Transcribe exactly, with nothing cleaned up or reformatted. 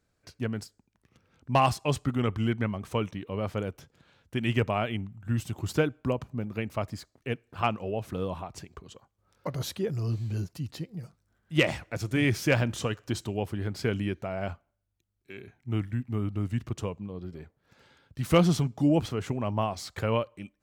jamen, Mars også begynder at blive lidt mere mangfoldig, og i hvert fald, at den ikke er bare en lysende krystalblob, men rent faktisk har en overflade og har ting på sig. Og der sker noget med de ting, ja. Ja, altså det ser han så ikke det store, fordi han ser lige, at der er øh, noget, ly, noget, noget hvidt på toppen, og det er det. De første som gode observationer af Mars kræver en